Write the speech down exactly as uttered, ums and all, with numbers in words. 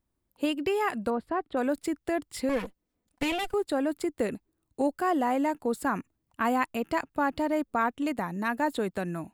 ᱦᱮᱜᱰᱮᱭᱟᱜ ᱫᱚᱥᱟᱨ ᱪᱚᱞᱚᱛᱪᱤᱛᱟᱹᱨ ᱪᱷᱟᱹᱲ ᱛᱮᱞᱮᱜᱩ ᱪᱚᱞᱚᱛᱪᱤᱛᱟᱹᱨ ᱳᱠᱟ ᱞᱟᱭᱞᱟ ᱠᱳᱥᱟᱢ ᱟᱭᱟᱜ ᱮᱴᱟᱜ ᱯᱟᱦᱴᱟ ᱨᱮᱭ ᱯᱟᱴᱷ ᱞᱮᱫᱟ ᱱᱟᱜᱟ ᱪᱳᱭᱛᱚᱱᱱᱚ ᱾